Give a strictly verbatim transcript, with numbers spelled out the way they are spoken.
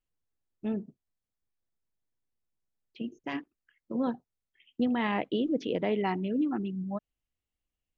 Ừ, chính xác, đúng rồi. Nhưng mà ý của chị ở đây là nếu như mà mình muốn